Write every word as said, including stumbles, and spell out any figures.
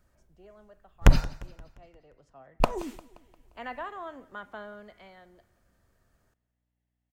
dealing with the hard, being okay that it was hard. And I got on my phone and